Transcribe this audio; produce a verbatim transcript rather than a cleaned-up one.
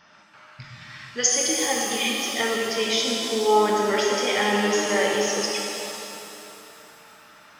The city has gained a reputation for diversity and uh, ease of trade.